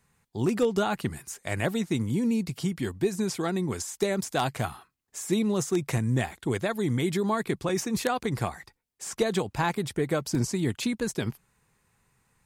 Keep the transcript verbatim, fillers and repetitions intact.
Legal documents and everything you need to keep your business running with Stamps dot com. Seamlessly connect with every major marketplace and shopping cart. Schedule package pickups and see your cheapest and